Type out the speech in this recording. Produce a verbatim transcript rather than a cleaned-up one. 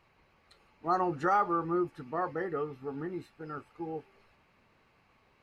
Ronald Driver moved to Barbados, where many spent her school.